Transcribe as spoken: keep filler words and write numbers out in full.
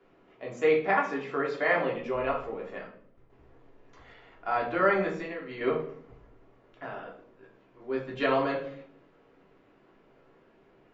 and safe passage for his family to join up for with him. Uh, during this interview uh, with the gentleman,